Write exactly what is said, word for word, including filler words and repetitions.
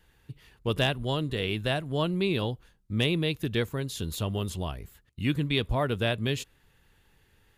But that one day, that one meal may make the difference in someone's life. You can be a part of that mission.